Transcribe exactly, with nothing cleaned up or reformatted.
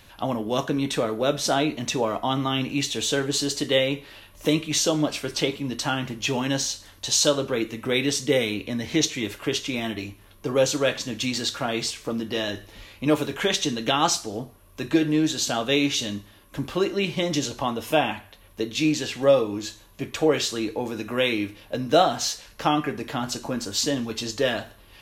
I want to welcome you to our website and to our online Easter services today. Thank you so much for taking the time to join us to celebrate the greatest day in the history of Christianity, the resurrection of Jesus Christ from the dead. You know, for the Christian, the gospel, the good news of salvation, completely hinges upon the fact that Jesus rose victoriously over the grave and thus conquered the consequence of sin, which is death.